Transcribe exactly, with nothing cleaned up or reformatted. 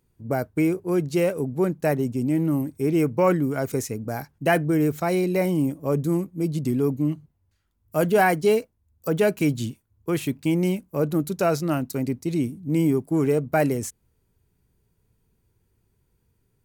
gbà pé ó jẹ́ ògbóǹtarìgì nínú eré bọ́ọ̀lù àfẹsẹ̀gbá dágbére fáyé lẹ́yìn ọdún méjìdínlógún. ọjọ́ ajé ọjọ́ kejì oṣù kínní ọdún two thousand twenty-three ní òkú rẹ̀ balẹ̀